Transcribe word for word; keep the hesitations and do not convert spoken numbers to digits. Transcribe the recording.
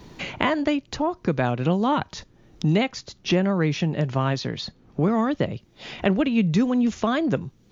And they talk about it a lot. Next generation advisors. Where are they? And what do you do when you find them?